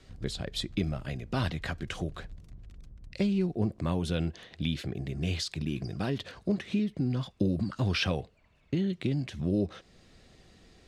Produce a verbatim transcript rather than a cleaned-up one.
weshalb sie immer eine Badekappe trug. Ejo und Mausern liefen in den nächstgelegenen Wald und hielten nach oben Ausschau. Irgendwo